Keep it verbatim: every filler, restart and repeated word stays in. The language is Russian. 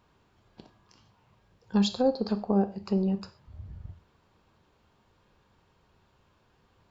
А что это такое? Это нет.